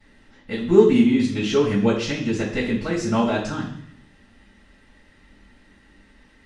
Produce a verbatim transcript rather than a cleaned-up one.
It will be amusing to show him what changes have taken place in all that time.